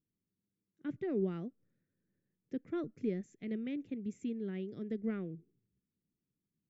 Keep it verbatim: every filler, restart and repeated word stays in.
After a while, the crowd clears and a man can be seen lying on the ground